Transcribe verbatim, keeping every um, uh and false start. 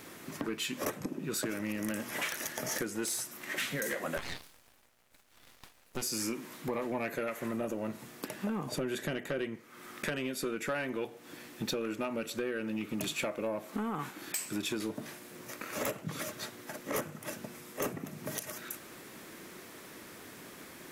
which you'll see what I mean in a minute. Because this, here I got one. This is what I, one I cut out from another one. Oh. So I'm just kind of cutting, cutting it so the triangle until there's not much there, and then you can just chop it off oh. with a chisel.